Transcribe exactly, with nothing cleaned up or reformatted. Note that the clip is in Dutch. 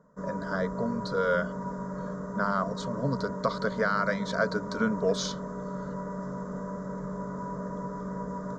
En hij komt uh, na zo'n honderdtachtig jaar eens uit het Drunbos.